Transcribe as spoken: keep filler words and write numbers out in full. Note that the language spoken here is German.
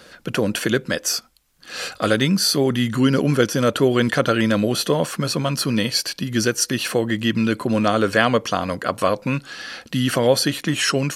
betont Philipp Metz. Allerdings, so die grüne Umweltsenatorin Katharina Moosdorf, müsse man zunächst die gesetzlich vorgegebene kommunale Wärmeplanung abwarten, die voraussichtlich schon